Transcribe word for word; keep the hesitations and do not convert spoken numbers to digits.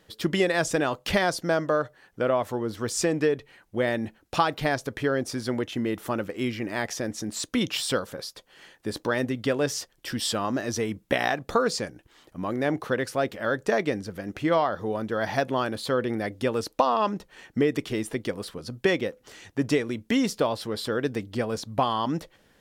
to be an S N L cast member. That offer was rescinded when podcast appearances in which he made fun of Asian accents and speech surfaced. This branded Gillis to some as a bad person. Among them, critics like Eric Deggans of N P R, who under a headline asserting that Gillis bombed, made the case that Gillis was a bigot. The Daily Beast also asserted that Gillis bombed.